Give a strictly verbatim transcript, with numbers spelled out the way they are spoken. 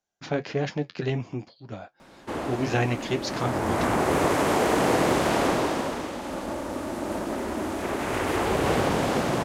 querschnittgelähmten Bruder, sowie seine krebskranke Mutter.